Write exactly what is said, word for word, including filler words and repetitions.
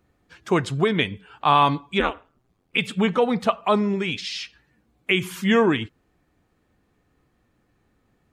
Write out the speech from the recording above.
towards women. Um, you know, it's we're going to unleash a fury